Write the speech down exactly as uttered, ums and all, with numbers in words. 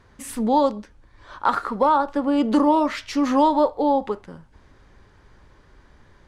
свод охватывает дрожь чужого опыта.